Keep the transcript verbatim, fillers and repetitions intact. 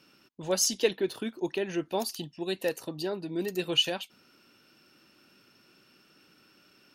Voici quelques trucs auxquels je pense qu'il pourrait être bien de mener des recherches.